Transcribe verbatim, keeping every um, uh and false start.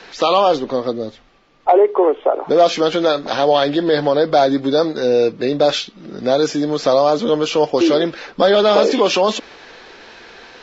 سلام عرض میکنم خدمتتون. علیکم السلام. ببخشید من چون هماهنگی مهمانای بعدی بودم به این بخش نرسیدیم و سلام عرض میکنم به شما. خوشحالیم. من یادم هستی با شما